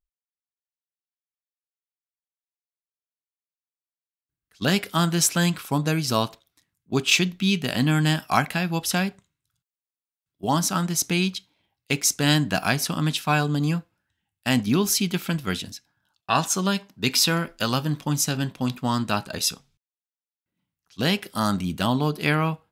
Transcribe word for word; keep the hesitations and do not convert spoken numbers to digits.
Click on this link from the result, which should be the Internet Archive website. Once on this page, expand the I S O image file menu, and you'll see different versions. I'll select Big Sur eleven point seven point one dot I S O. Click on the download arrow